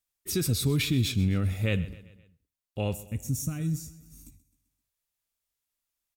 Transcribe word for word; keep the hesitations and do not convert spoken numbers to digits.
It's this association in your head of exercise